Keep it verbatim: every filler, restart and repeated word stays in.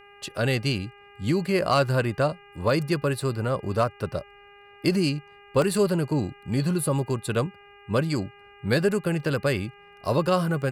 అనేది యూకే ఆధారిత వైద్య పరిశోధన ఉదాత్తత, ఇది పరిశోధనకు నిధులు సమకూర్చడం మరియు మెదడు కణితిలపై అవగాహన పెంచడం కోసం పనిచేస్తుంది.